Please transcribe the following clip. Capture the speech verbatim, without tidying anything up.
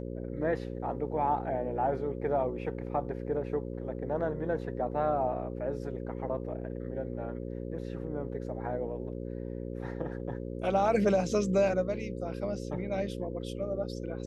ماشي، عندكم حق، يعني اللي عايز يقول كده او يشك في حد في كده شك، لكن انا الميلان شجعتها في عز الكحرطة، يعني الميلان نفسي اشوف الميلان بتكسب حاجة والله. انا عارف الاحساس ده، انا بقالي بتاع خمس سنين عايش مع برشلونة نفس الاحساس.